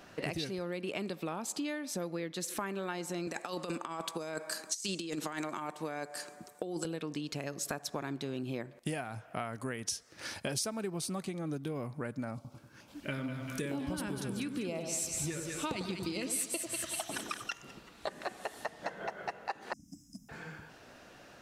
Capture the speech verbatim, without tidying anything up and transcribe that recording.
Actually already end of last year, so we're just finalizing the album artwork, C D and vinyl artwork, all the little details. That's what I'm doing here. Yeah, uh, great. Uh, somebody was knocking on the door right now. Um, ah, U P S. Yes. Hi, U P S.